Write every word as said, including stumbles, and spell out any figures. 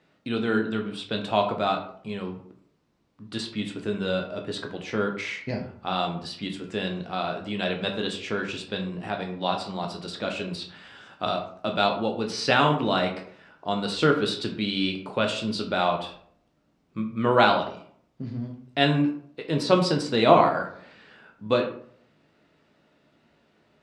You know, there there's been talk about, you know, disputes within the Episcopal Church, yeah, um, disputes within uh, the United Methodist Church. Has been having lots and lots of discussions uh, about what would sound like, on the surface, to be questions about m- morality, mm-hmm. and in some sense they are, but